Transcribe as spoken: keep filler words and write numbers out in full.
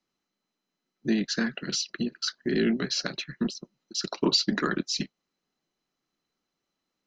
The exact recipe, as created by Satir himself, is a closely guarded secret.